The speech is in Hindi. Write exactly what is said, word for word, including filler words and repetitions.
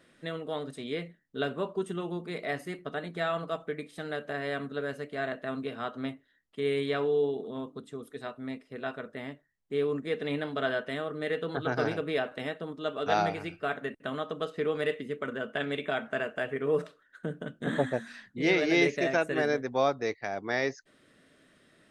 ने उनको अंक चाहिए। लगभग कुछ लोगों के ऐसे पता नहीं क्या उनका प्रिडिक्शन रहता है, या मतलब ऐसा क्या रहता है उनके हाथ में कि, या वो अ, कुछ उसके साथ में खेला करते हैं कि उनके इतने ही नंबर आ जाते हैं, और मेरे तो मतलब कभी कभी आते हैं। तो मतलब अगर मैं किसी हाँ। को काट देता हूँ ना, तो बस फिर वो मेरे पीछे पड़ जाता है, मेरी काटता रहता है फिर वो। ये ये मैंने ये देखा इसके है साथ अक्सर मैंने इसमें। दे- बहुत देखा है। मैं इस